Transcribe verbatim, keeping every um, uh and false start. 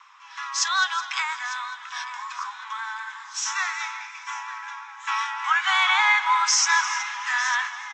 Solo queda un poco más. Volveremos a juntar.